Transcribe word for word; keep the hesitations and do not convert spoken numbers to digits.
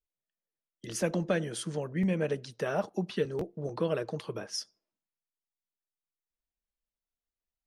Il s'accompagne souvent lui-même à la guitare, au piano ou encore à la contrebasse.